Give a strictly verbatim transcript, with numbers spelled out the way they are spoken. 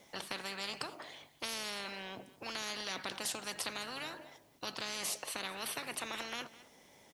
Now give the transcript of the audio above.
el cerdo ibérico. Eh, una es la parte sur de Extremadura, otra es Zaragoza, que está más al norte,